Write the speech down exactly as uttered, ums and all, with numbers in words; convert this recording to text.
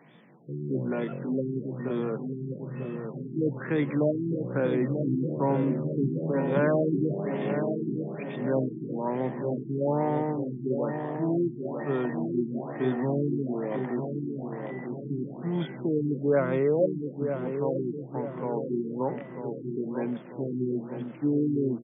like like uh, le règlement ça a été comme pareil, je viens vraiment content de la coupe, du saison, tout ce derrière, derrière encore deux ans, même si on est habitué